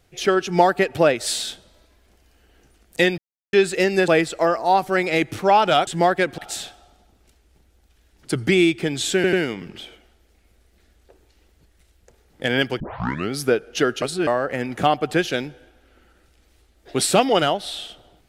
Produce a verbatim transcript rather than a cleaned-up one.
church marketplace. And churches in this place are offering a product marketplace to be consumed. And an implication is that churches are in competition with someone else